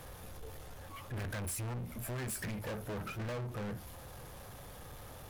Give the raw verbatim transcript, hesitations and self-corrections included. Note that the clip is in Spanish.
La canción fue escrita por Lauper.